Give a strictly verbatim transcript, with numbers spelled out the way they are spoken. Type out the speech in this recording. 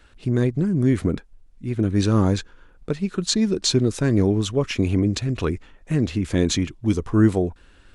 He made no movement, even of his eyes, but he could see that Sir Nathaniel was watching him intently, and, he fancied, with approval.